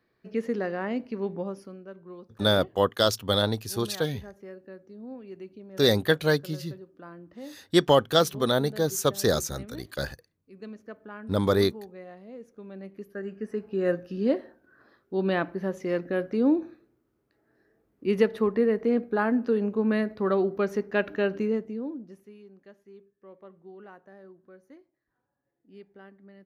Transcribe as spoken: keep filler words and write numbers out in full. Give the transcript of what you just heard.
तरीके से लगाएँ कि वो बहुत सुंदर ग्रोथ अपना करे। पॉडकास्ट बनाने की वो मैं सोच रहे आपके हैं? साथ शेयर करती हूँ। ये देखिए तो मेरा जो एंकर पर्पल ट्राई कलर कीजिए। का जो प्लांट है, ये ये पॉडकास्ट बहुत बनाने सुंदर का दिख रहा सबसे है आसान दिखने में। तरीका है। एकदम इसका प्लांट नंबर ग्रोन एक, हो गया है। इसको मैंने किस तरीके से केयर की है, वो मैं आपके साथ शेयर करती हूँ। ये जब छोटे रहते हैं प्लांट तो इनको मैं थोड़ा ऊपर से कट करती रहती हूँ, जिससे इनका शेप प्रॉपर गोल आता है ऊपर से। ये प्लांट मैंने